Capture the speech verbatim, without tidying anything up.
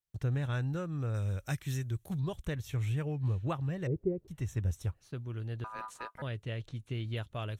Mère, un homme euh, accusé de coup mortel sur Jérôme Warmel a été acquitté, Sébastien. Ce boulonnet de fête a été acquitté hier par la